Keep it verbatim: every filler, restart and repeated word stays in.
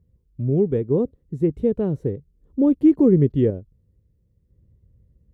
মোৰ বেগত জেঠী এটা আছে। মই কি কৰিম এতিয়া?